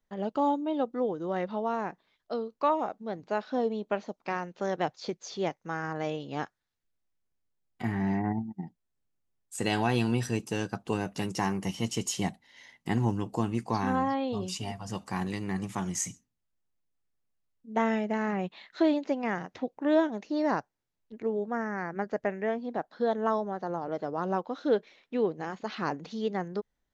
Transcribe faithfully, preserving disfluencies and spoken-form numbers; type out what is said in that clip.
อ่ะแล้วก็ไม่ลบหลู่ด้วยเพราะว่าเออก็เหมือนจะเคยมีประสบการณ์เจอแบบเฉียดๆมาอะไรอย่างเงี้ยอ่าแสดงว่ายังไม่เคยเจอกับตัวแบบจังๆแต่แค่เฉียดๆงั้นผมรบกวนพี่กใชวางลอง่แชร์ประสบการณ์เรื่องนั้นให้ฟังหน่อยสิได้ได้คือจริงๆอ่ะทุกเรื่องที่แบบรู้มามันจะเป็นเรื่องที่แบบเพื่อนเล่ามาตลอดเลยแต่ว่าเราก็คืออยู่ณสถานที่นั้นด้วย